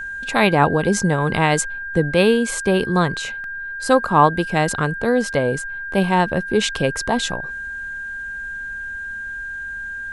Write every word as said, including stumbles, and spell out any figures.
tried out what is known as the Bay State Lunch, so called because on Thursdays they have a fish cake special.